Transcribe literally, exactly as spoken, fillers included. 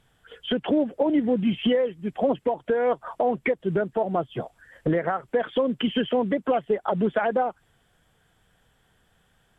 se trouve au niveau du siège du transporteur en quête d'informations. Les rares personnes qui se sont déplacées à Bou Saada